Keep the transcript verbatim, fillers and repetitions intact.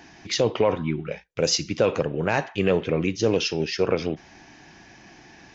Fixa el clor lliure, precipita el carbonat i neutralitza la solució resultant.